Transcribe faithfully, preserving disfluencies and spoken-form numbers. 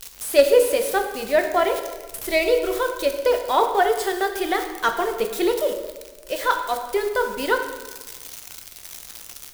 ସେହି ଶେଷ ପିରିୟଡ଼ ପରେ ଶ୍ରେଣୀଗୃହ କେତେ ଅପରିଚ୍ଛନ୍ନ ଥିଲା ଆପଣ ଦେଖିଲେ କି? ଏହା ଅତ୍ୟନ୍ତ ବିରକ୍ତ